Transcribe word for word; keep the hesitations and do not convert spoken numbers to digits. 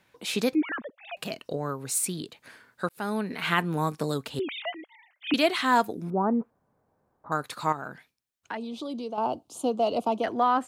She didn't have a ticket or receipt. Her phone hadn't logged the location. She did have one parked car. I usually do that so that if I get lost